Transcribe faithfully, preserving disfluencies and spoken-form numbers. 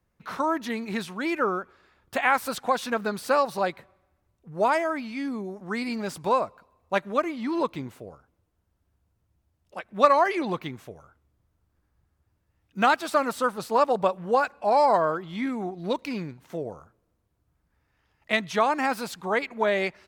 encouraging his reader to ask this question of themselves, like, why are you reading this book? Like, what are you looking for? Like, what are you looking for? Not just on a surface level, but what are you looking for? And John has this great way